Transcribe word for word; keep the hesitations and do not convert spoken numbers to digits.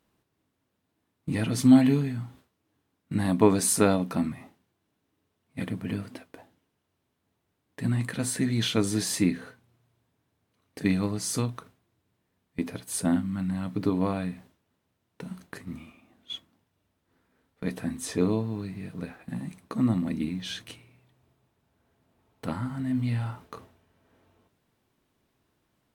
Я розмалюю небо веселками. Я люблю тебе. Ти найкрасивіша з усіх. Твій голосок вітерцем мене обдуває так ніжно. Витанцьовує легенько на моїй шкірі. Тане м'яко.